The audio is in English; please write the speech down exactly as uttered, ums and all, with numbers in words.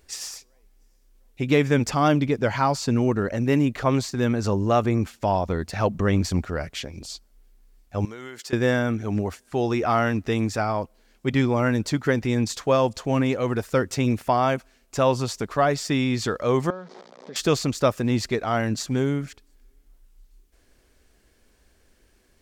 He gave them time to get their house in order, and then he comes to them as a loving father to help bring some corrections. He'll move to them. He'll more fully iron things out. We do learn in two Corinthians twelve twenty over to thirteen five tells us the crises are over. There's still some stuff that needs to get ironed smoothed.